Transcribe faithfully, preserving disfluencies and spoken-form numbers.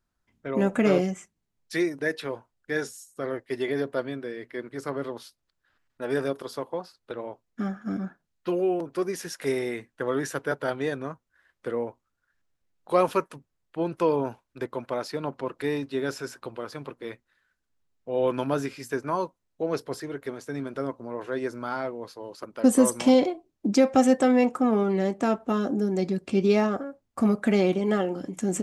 ¿No Pero, pero crees? sí, de hecho, que es a lo que llegué yo también, de que empiezo a ver los- la vida de otros ojos, pero Ajá. tú, tú dices que te volviste atea también, ¿no? Pero, ¿cuál fue tu punto de comparación o por qué llegaste a esa comparación? Porque, o nomás dijiste, no, ¿cómo es posible que me estén inventando como los Reyes Magos o Santa Pues es Claus, ¿no? que yo pasé también como una etapa donde yo quería como creer en algo. Entonces